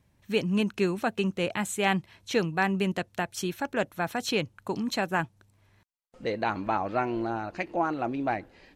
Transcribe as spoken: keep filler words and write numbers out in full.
Viện Nghiên cứu và Kinh tế a sê an, trưởng ban biên tập tạp chí Pháp luật và Phát triển cũng cho rằng để đảm bảo rằng là khách quan là minh bạch